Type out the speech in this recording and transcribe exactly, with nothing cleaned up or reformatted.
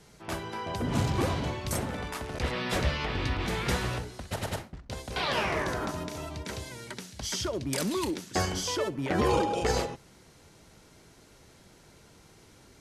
Show me your moves. Show me your moves.